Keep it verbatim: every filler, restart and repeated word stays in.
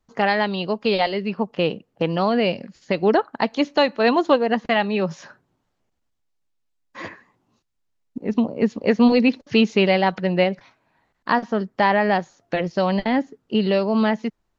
buscar al amigo que ya les dijo que, que no, de seguro, aquí estoy, podemos volver a ser amigos. Es, mu- es, es muy difícil el aprender a soltar a las personas y luego más si